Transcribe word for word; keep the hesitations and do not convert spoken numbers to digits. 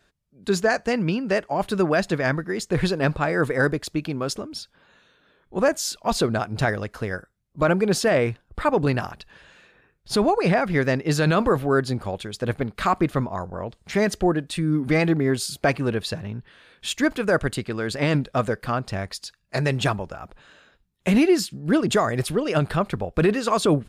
Does that then mean that off to the west of Ambergris, there's an empire of Arabic-speaking Muslims? Well, that's also not entirely clear, but I'm going to say probably not. So what we have here then is a number of words and cultures that have been copied from our world, transported to Vandermeer's speculative setting, stripped of their particulars and of their contexts, and then jumbled up. And it is really jarring. It's really uncomfortable, but it is also